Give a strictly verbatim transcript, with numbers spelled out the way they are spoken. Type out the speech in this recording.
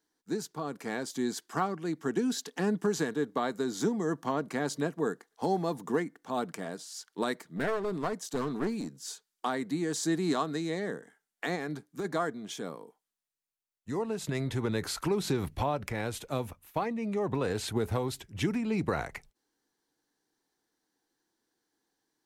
This podcast is proudly produced and presented by the Zoomer Podcast Network, home of great podcasts like Marilyn Lightstone Reads, Idea City on the Air, and The Garden Show. You're listening to an exclusive podcast of Finding Your Bliss with host Judy Liebrack.